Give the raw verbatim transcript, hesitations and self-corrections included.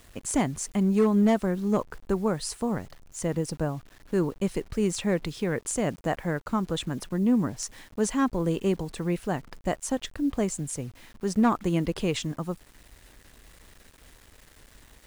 Makes sense, and you'll never look the worse for it," said Isabel, who, if it pleased her to hear it said that her accomplishments were numerous, was happily able to reflect that such complacency was not the indication of a